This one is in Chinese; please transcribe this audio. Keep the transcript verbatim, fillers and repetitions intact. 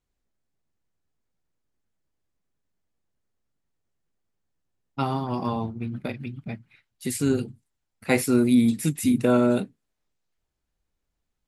哦哦，明白明白，就是开始以自己的